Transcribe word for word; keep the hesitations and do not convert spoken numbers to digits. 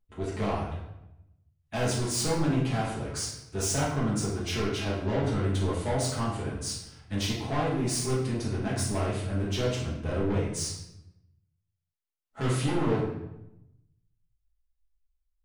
with God. As with so many Catholics, the sacraments of the Church had lulled her into a false confidence, and she quietly slipped into the next life and the judgment that awaits. Her funeral